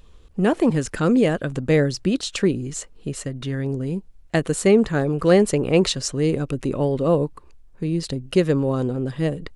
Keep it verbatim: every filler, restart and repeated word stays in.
"Nothing has come yet of the Bears' beech trees," he said jeeringly, at the same time glancing anxiously up at the old oak, who used to give him one on the head.